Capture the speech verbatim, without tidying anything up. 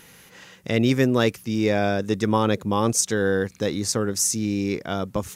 And even like the uh, the demonic monster that you sort of see uh, before.